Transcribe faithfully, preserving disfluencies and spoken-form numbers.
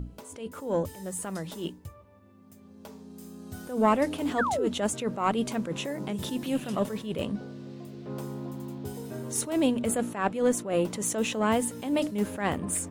Stay cool in the summer heat. The water can help to adjust your body temperature and keep you from overheating. Swimming is a fabulous way to socialize and make new friends.